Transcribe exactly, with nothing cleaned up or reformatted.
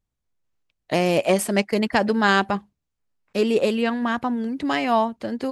É, essa mecânica do mapa. Ele, ele é um mapa muito maior, tanto